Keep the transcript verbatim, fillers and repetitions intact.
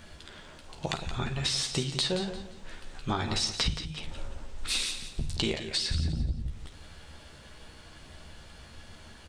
y minus theta minus t dx.